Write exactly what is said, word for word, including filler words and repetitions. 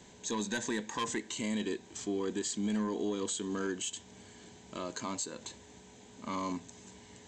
So it's definitely a perfect candidate for this mineral oil submerged uh, concept. Um,